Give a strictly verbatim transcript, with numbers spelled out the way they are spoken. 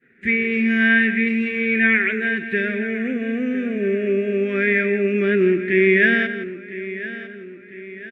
في هذه لعنة ويوم القيامة